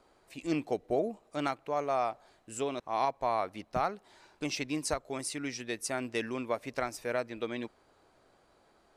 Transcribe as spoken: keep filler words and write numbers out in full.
în Copou, în actuala zonă a APA Vital, în ședința Consiliului Județean de luni va fi transferat din domeniul